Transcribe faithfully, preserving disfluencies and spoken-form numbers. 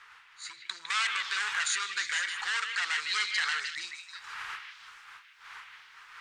Si tu mano te da ocasión de caer, córtala y échala de ti.